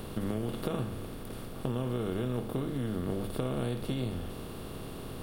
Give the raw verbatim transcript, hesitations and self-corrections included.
Mota. Han har vært noe umota ei tid.